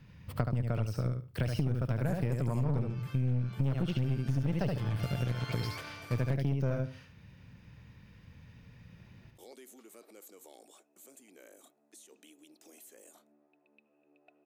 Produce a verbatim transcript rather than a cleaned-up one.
как мне кажется, красивая фотография — это во многом необычная и изобретательная фотография. То есть это какие-то... Rendez-vous le vingt-neuf novembre, vingt et une heures, sur bwin point f r.